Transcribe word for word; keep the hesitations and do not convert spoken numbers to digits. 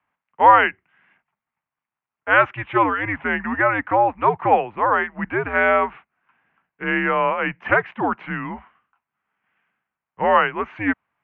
Alright. Ask each other anything. Do we got any calls? No calls. Alright, we did have a, uh, a text or two. Alright, let's see if